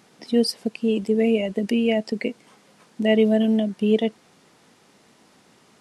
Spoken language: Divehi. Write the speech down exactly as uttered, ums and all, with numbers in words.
ޔޫސުފަކީ ދިވެހި އަދަބިއްޔާތުގެ ދަރިވަރުންނަށް ބީރަ